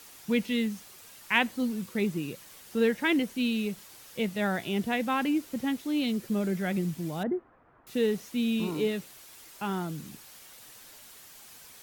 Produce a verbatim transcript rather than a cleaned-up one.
which is absolutely crazy. So they're trying to see if there are antibodies potentially in Komodo dragon blood to see mm. if um,